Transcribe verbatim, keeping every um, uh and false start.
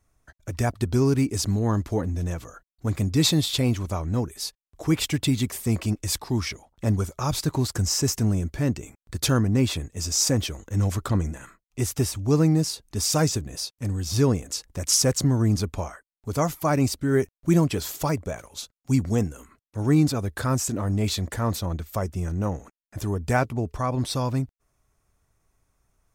Adaptability is more important than ever. When conditions change without notice, quick strategic thinking is crucial. And with obstacles consistently impending, determination is essential in overcoming them. It's this willingness, decisiveness, and resilience that sets Marines apart. With our fighting spirit, we don't just fight battles, we win them. Marines are the constant our nation counts on to fight the unknown. And through adaptable problem solving,